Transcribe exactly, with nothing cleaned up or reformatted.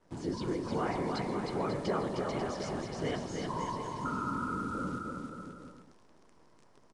is required to perform delicate tasks like this.